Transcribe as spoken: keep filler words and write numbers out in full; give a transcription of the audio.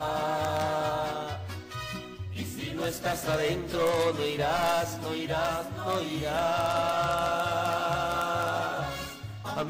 Y si no estás adentro, no irás, no irás, no irás.